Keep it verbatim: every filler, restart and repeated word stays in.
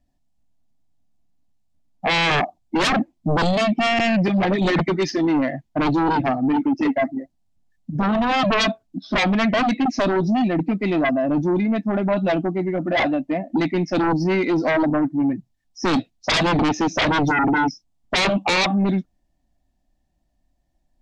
आ, यार दिल्ली की जो मैंने लड़कियों की सुनी है, रजौरी, हाँ बिल्कुल सही कहा आपने। दोनों बहुत प्रोमिनेंट है, लेकिन सरोजनी लड़कियों के लिए ज्यादा है। रजौरी में थोड़े बहुत लड़कों के भी कपड़े आ जाते हैं, लेकिन Sarojini is all about women. सिर्फ सारे ड्रेसेस, सारे ज्वेलरीज। तो आप मेरे